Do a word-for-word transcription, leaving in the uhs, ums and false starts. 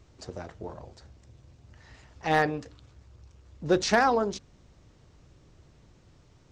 to that world. And the challenge